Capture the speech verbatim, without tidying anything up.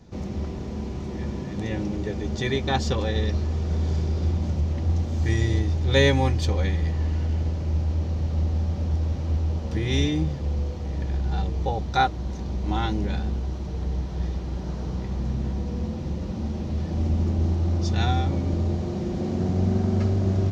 Ini yang menjadi ciri khas soe di lemon soe bi alpukat mangga. Sam